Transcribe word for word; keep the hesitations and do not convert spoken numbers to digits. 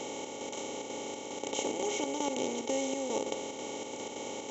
почему жена мне не дает